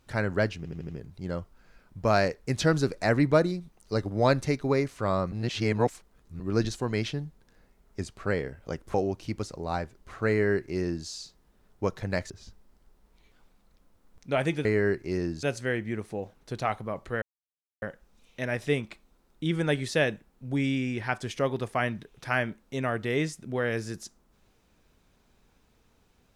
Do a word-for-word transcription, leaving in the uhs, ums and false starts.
kind of regimen, you know. But in terms of everybody, like one takeaway from religious formation is prayer. Like what will keep us alive. Prayer is what connects us. No, I think that prayer is that's very beautiful to talk about prayer. And I think even like you said, we have to struggle to find time in our days, whereas it's